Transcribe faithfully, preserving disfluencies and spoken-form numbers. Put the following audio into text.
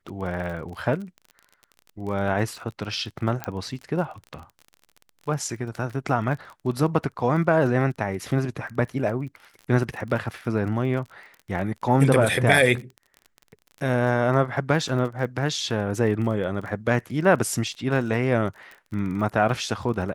و- وخل، وعايز تحط رشة ملح بسيط كده حطها. بس كده هتطلع معاك. وتظبط القوام بقى زي ما انت عايز، في ناس بتحبها تقيلة قوي، في ناس بتحبها خفيفة زي المية، يعني القوام ده انت بقى بتحبها بتاعك. ايه؟ آه انا ما بحبهاش انا ما بحبهاش آه، زي المية، انا بحبها تقيلة بس مش تقيلة اللي هي م- ما تعرفش تاخدها، لا